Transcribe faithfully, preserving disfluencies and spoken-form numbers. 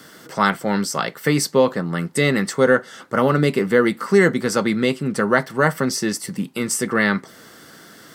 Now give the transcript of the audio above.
platforms like Facebook and LinkedIn and Twitter, but I want to make it very clear because I'll be making direct references to the Instagram